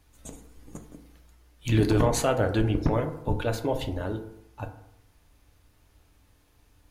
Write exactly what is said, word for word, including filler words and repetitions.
Il le devança d'un demi-point au classement final, à